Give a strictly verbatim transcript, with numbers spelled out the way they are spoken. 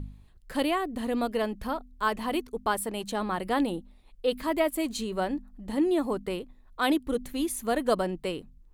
खऱ्या धर्मग्रंथ आधारित उपासनेच्या मार्गाने एखाद्याचे जीवन धन्य होते आणि पृथ्वी स्वर्ग बनते.